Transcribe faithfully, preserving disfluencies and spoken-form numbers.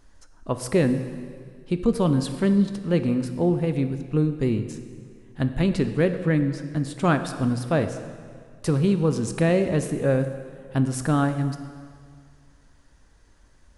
of skin, he put on his fringed leggings all heavy with blue beads, and painted red rings and stripes on his face, till he was as gay as the earth and the sky himself.